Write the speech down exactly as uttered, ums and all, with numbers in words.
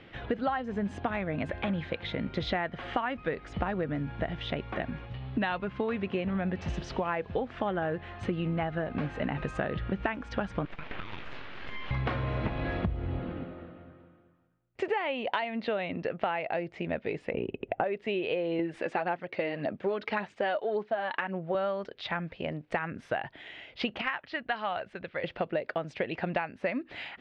with lives as inspiring as any fiction, to share the five books by women that have shaped them. Now, before we begin, remember to subscribe or follow so you never miss an episode, with thanks to our sponsor. Today, I am joined by Oti Mabuse. Oti is a South African broadcaster, author, and world champion dancer. She captured the hearts of the British public on Strictly Come Dancing